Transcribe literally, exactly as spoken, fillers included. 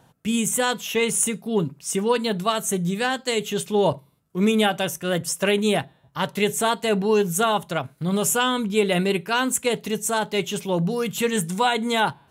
пятьдесят шесть секунд. Сегодня двадцать девятое число. У меня, так сказать, в стране. А тридцатое будет завтра. Но на самом деле американское тридцатое число будет через два дня.